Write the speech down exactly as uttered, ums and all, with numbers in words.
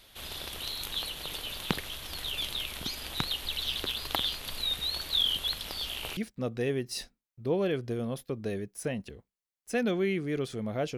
Гіфт на дев'ять доларів дев'яносто дев'ять центів. Цей новий вірус-вимагач